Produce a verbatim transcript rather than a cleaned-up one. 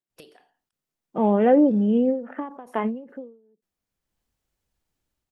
เด็กอะ อ๋อแล้วอย่างนี้ค่าประกันนี่คือ